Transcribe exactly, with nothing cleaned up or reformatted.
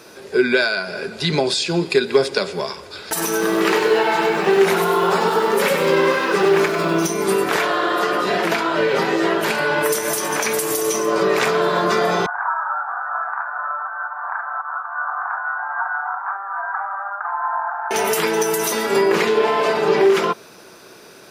la dimension qu'elles doivent avoir.